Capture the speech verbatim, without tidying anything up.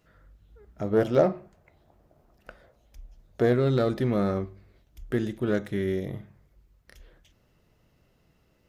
a verla. Pero la última película que,